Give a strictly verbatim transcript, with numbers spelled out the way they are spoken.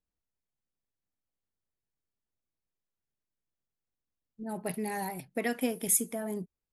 No, pues nada, espero que, que sí te aventures